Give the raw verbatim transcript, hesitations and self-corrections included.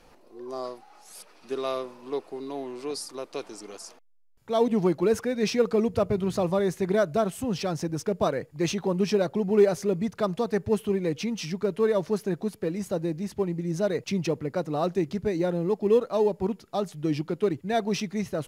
La, de la locul nou în jos, la toate sunt groase. Claudiu Voiculescu crede și el că lupta pentru salvare este grea, dar sunt șanse de scăpare. Deși conducerea clubului a slăbit cam toate posturile, cinci jucători au fost trecuți pe lista de disponibilizare. Cinci au plecat la alte echipe, iar în locul lor au apărut alți doi jucători. Neagu și Cristea